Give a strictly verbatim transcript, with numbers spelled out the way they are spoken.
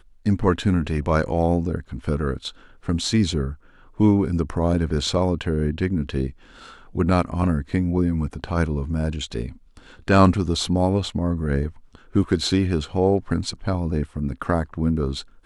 importunity by all their confederates, from Caesar, who, in the pride of his solitary dignity, would not honor King William with the title of Majesty, down to the smallest Margrave, who could see his whole principality from the cracked windows